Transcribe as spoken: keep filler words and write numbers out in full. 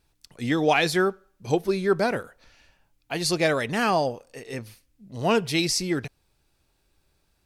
a year wiser, hopefully a year better. I just look at it right now. If one of J C or